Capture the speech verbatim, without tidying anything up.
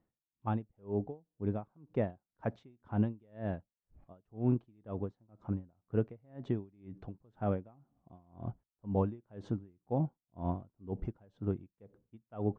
많이 배우고 우리가 함께 같이 가는 게 어, 좋은 길이라고 생각합니다. 그렇게 해야지 우리 동포 사회가 어, 더 멀리 갈 수도 있고 어, 높이 갈 수도 있게, 있다고